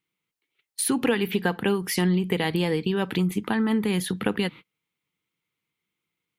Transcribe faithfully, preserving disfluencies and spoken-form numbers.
Su prolífica producción literaria deriva principalmente de su propia